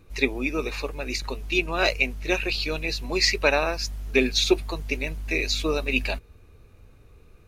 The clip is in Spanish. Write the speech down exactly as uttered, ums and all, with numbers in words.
distribuido de forma discontinua en tres regiones muy separadas del subcontinente sudamericano.